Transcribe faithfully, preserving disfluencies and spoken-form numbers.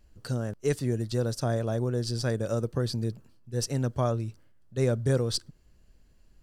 if you're the jealous type, like what does it say? The other person that that's in the poly, they are better